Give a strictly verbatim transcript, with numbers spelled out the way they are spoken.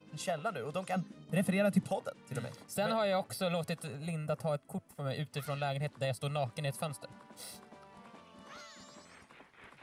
en källa nu och de kan referera till podden till och med. Sen Men... har jag också låtit Linda ta ett kort för mig utifrån lägenheten där jag står naken i ett fönster.